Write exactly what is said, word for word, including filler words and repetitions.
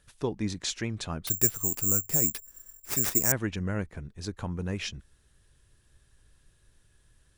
thought these extreme types are difficult to locate, since the average American is a combination.